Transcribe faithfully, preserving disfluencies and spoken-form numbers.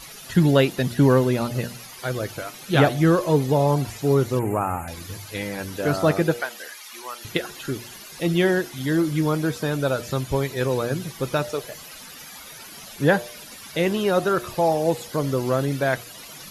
too late than too early on him. I like that. Yeah, yep. You're along for the ride, and just uh, like a defender. You want, yeah, true. And you're you you understand that at some point it'll end, but that's okay. Yeah. Any other calls from the running back